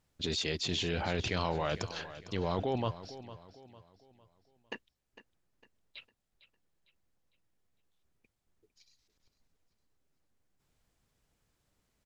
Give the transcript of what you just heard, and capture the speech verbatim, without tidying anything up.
这些其实还是挺好玩的。你玩过吗？